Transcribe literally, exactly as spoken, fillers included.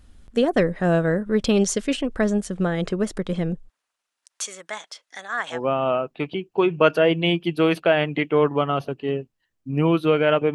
The other, however, retained sufficient presence of mind to whisper to him, "'Tis a bet, and I have..." होगा क्योंकि कोई बचा ही नहीं कि जो इसका एंटीटोड बना सके। न्यूज़ वगैरह पे